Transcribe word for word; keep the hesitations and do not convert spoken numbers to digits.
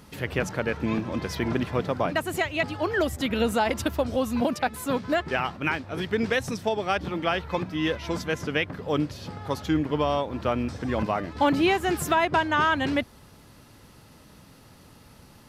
Verkehrskadetten und deswegen bin ich heute dabei. Das ist ja eher die unlustigere Seite vom Rosenmontagszug, ne? Ja, nein, also ich bin bestens vorbereitet und gleich kommt die Schussweste weg und Kostüm drüber und dann bin ich am Wagen. Und hier sind zwei Bananen mit